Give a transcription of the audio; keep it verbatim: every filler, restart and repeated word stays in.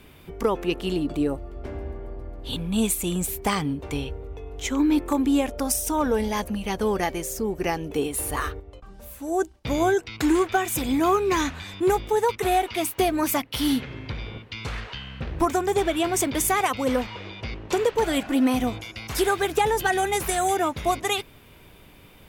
propio equilibrio. En ese instante, yo me convierto solo en la admiradora de su grandeza. Fútbol Club Barcelona. No puedo creer que estemos aquí. ¿Por dónde deberíamos empezar, abuelo? ¿Dónde puedo ir primero? Quiero ver ya los balones de oro. ¿Podré...?